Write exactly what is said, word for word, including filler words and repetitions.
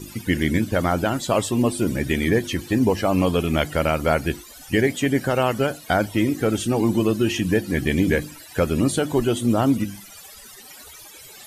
birliğinin temelden sarsılması nedeniyle çiftin boşanmalarına karar verdi. Gerekçeli kararda erkeğin karısına uyguladığı şiddet nedeniyle kadınınsa kocasından